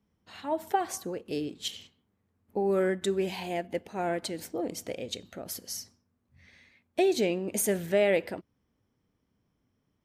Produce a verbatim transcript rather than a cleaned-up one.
how fast we age, or do we have the power to influence the aging process? Aging is a very complex